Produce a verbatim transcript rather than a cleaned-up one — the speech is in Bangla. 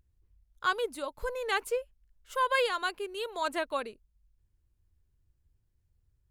আমি যখনই নাচি, সবাই আমাকে নিয়ে মজা করে।